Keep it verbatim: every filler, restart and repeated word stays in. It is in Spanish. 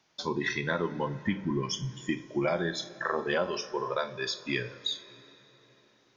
originaron montículos circulares rodeados por grandes piedras.